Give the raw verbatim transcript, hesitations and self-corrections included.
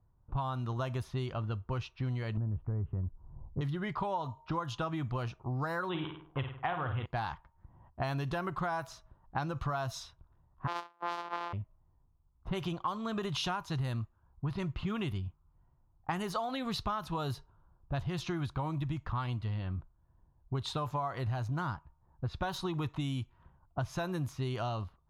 upon the legacy of the Bush Junior administration. If you recall, George W. Bush rarely, if ever, hit back. And the Democrats and the press taking unlimited shots at him with impunity. And his only response was that history was going to be kind to him, which so far it has not, especially with the ascendancy of